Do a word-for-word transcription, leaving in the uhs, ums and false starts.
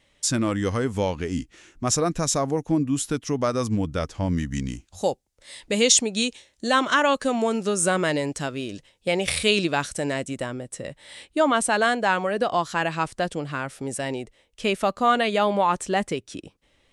سناریوهای واقعی. مثلا تصور کن دوستت رو بعد از مدت‌ها می‌بینی. خب بهش میگی لم اراک منذ زمن طویل، یعنی خیلی وقت ندیدمته. یا مثلا در مورد آخر هفته‌تون حرف میزنید، کیف کان یوم عطلتکی.